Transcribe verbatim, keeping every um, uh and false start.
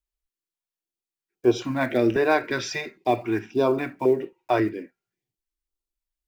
Es una caldera casi apreciable por aire.